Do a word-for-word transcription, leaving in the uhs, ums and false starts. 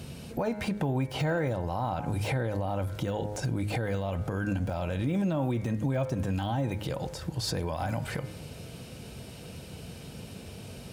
White people, we carry a lot. We carry a lot of guilt. We carry a lot of burden about it. And even though we den- we often deny the guilt, we'll say, well, I don't feel